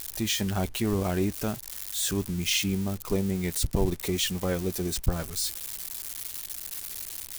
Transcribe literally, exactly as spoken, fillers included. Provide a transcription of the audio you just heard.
Petition Hakiru Arita sued Mishima, claiming its publication violated his privacy.